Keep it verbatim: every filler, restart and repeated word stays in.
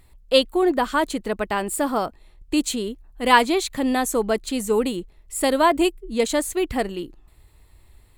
एकूण दहा चित्रपटांसह तिची राजेश खन्नासोबतची जोडी सर्वाधिक यशस्वी ठरली.